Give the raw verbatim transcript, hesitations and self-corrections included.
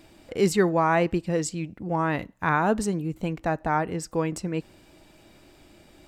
Is your why because you want abs and you think that that is going to make